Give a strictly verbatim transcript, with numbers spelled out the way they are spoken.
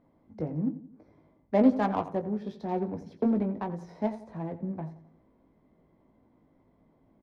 Denn wenn ich dann aus der Dusche steige, muss ich unbedingt alles festhalten, was